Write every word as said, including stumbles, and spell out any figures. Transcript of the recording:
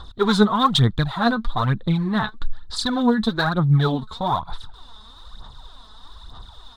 It was an object that had upon it a nap, similar to that of milled cloth.